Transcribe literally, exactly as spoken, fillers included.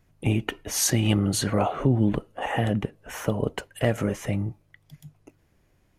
It seems Rahul had thought everything.